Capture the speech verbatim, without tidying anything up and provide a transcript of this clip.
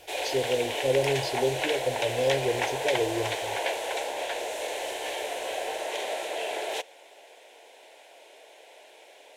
se realizaban en silencio acompañadas de música de viento.